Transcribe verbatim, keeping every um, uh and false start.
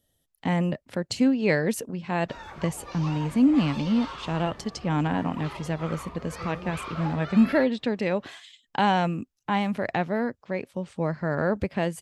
And for two years, we had this amazing nanny. Shout out to Tiana. I don't know if she's ever listened to this podcast, even though I've encouraged her to. Um, I am forever grateful for her because